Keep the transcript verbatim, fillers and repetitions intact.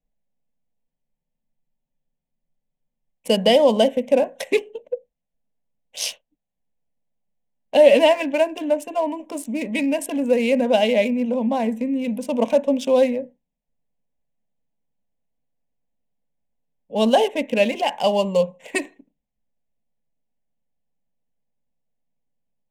تصدقي والله فكرة. أيوة، نعمل براند لنفسنا وننقذ بيه بيه الناس اللي زينا بقى يا عيني، اللي هم عايزين يلبسوا براحتهم شوية. والله فكرة، ليه لأ والله.